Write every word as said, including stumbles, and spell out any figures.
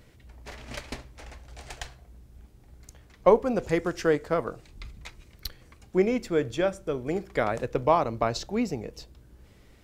Open the paper tray cover. We need to adjust the length guide at the bottom by squeezing it.